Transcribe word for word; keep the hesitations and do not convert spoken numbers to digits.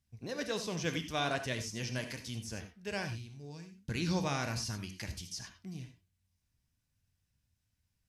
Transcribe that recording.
Nevedel som, že vytvárate aj snežné krtince. Drahý môj. Prihovára sa mi krtica. Nie.